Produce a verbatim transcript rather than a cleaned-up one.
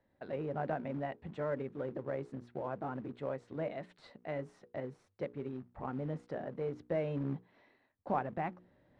And I don't mean that pejoratively, the reasons why Barnaby Joyce left as, as Deputy Prime Minister, there's been quite a back